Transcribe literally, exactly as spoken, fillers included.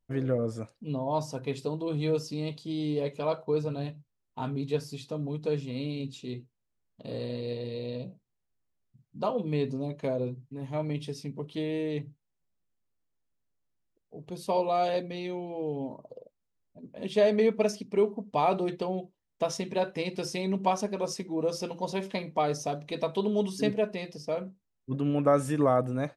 Maravilhosa. Nossa, a questão do Rio, assim, é que é aquela coisa, né? A mídia assusta muito a gente. É... Dá um medo, né, cara? Né, realmente, assim, porque o pessoal lá é meio. Já é meio, parece que preocupado, ou então tá sempre atento, assim, e não passa aquela segurança, você não consegue ficar em paz, sabe? Porque tá todo mundo sempre atento, sabe? Todo mundo asilado, né?